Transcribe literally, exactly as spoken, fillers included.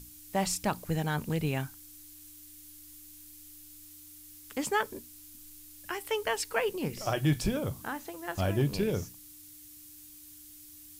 They're stuck with an Aunt Lydia. Isn't that... I think that's great news. I do too. I think that's great I do news. too.